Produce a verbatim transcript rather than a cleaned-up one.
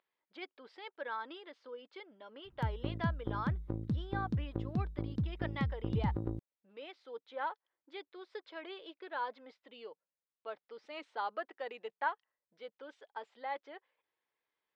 जे तुसें परानी रसोई च नमीं टाइलें दा मिलान कि'यां बेजोड़ तरीके कन्नै करी लेआ। में सोचेआ जे तुस छड़े इक राजमिस्त्री ओ, पर तुसें साबत करी दित्ता जे तुस असलै च